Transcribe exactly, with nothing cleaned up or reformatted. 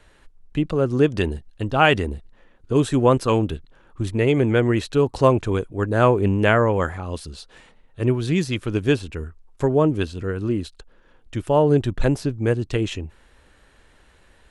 People had lived in it and died in it. Those who once owned it, whose name and memory still clung to it, were now in narrower houses, and it was easy for the visitor, for one visitor at least, to fall into pensive meditation.